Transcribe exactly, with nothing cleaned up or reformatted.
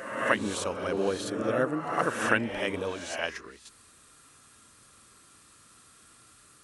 frighten yourself by voice, that our, our friend Paganello exaggerates.